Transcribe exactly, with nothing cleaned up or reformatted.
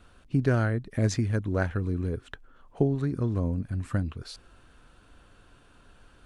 He died as he had latterly lived, wholly alone and friendless.